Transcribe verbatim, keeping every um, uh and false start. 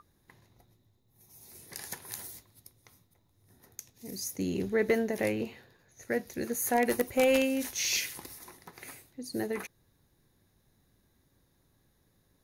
There's the ribbon that I thread through the side of the page. Here's another.